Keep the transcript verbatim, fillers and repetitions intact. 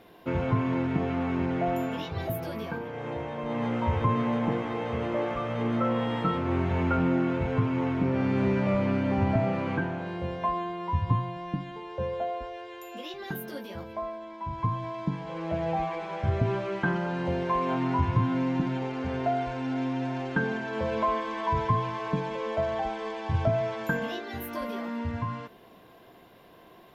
그린문 스튜디오. 그린문 스튜디오.